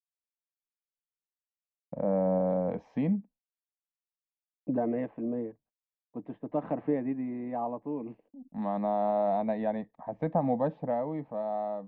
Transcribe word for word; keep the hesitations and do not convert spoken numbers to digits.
آه الصين. ده مية في المية. كنتش تتأخر فيها دي دي على طول. ما انا انا يعني حسيتها مباشرة قوي ف